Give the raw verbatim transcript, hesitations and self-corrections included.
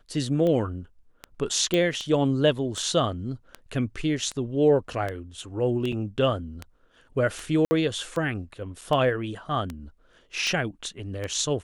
'Tis morn, but scarce yon level sun can pierce the war clouds rolling dun, where furious Frank and fiery Hun shout in their sulphur